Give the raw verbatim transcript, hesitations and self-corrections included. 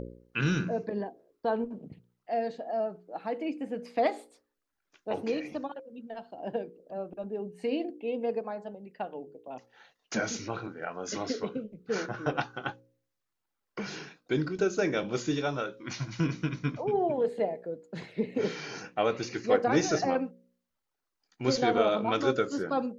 Mm. Äh, dann äh, äh, halte ich das jetzt fest. Das okay. nächste Mal, wenn, ich nach, äh, wenn wir uns sehen, gehen wir gemeinsam in die Karaoke-Bar. Das machen wir, aber sowas von. Bin guter Sänger, musst dich ranhalten. Oh, sehr gut. Aber hat dich gefreut. Ja, dann, Nächstes Mal ähm, musst du mir über Madrid erzählen. Beim,